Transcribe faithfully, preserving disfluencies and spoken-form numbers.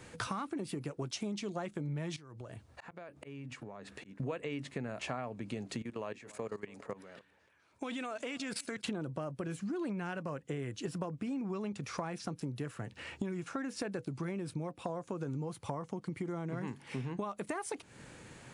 confidence you'll get will change your life immeasurably. How about age-wise, Pete? What age can a child begin to utilize your photo reading program? Well, you know, age is thirteen and above, but it's really not about age. It's about being willing to try something different. You know, you've heard it said that the brain is more powerful than the most powerful computer on Earth. Mm-hmm, mm-hmm. Well, if that's like